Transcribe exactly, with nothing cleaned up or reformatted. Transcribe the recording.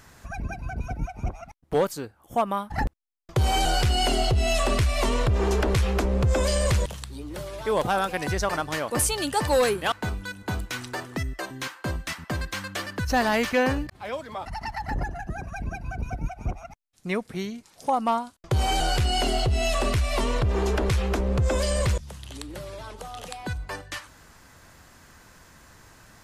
脖子换吗？因为我拍完给你介绍个男朋友。我信你个鬼！你要再来一根？哎呦我的妈！牛皮换吗？